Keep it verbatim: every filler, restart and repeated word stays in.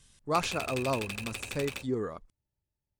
Russia alone must save Europe.